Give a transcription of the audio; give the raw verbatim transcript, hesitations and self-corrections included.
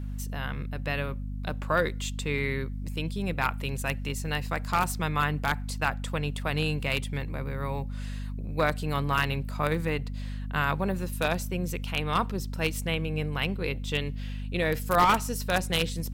um, a better approach to thinking about things like this. And if I cast my mind back to that twenty twenty engagement where we were all working online in COVID, uh, one of the first things that came up was place naming and language. And, you know, for us as First Nations